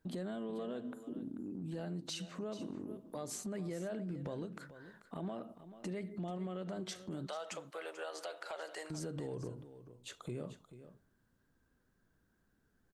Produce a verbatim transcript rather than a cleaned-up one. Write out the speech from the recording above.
Genel olarak yani çipura aslında yerel bir balık ama direkt Marmara'dan çıkmıyor. Daha çok böyle biraz daha Karadeniz'e doğru çıkıyor.